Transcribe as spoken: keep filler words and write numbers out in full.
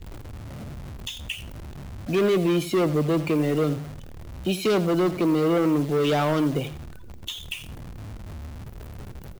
Gịnị bụ isi obodo Cameroon? Isi obodo Cameroon bụ Yaoundé.